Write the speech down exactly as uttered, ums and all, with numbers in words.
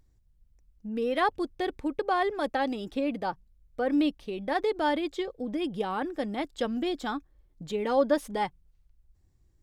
मेरा पुत्तर फुटबाल मता नेईं खेढदा पर में खेढा दे बारे च उ'दे ज्ञान कन्नै चंभे च आं जेह्ड़ा ओह् दसदा ऐ।